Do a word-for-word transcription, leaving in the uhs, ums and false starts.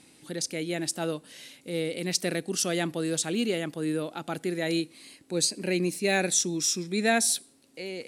mujeres que allí han estado eh, en este recurso hayan podido salir y hayan podido, a partir de ahí, pues, reiniciar sus, sus vidas. Eh,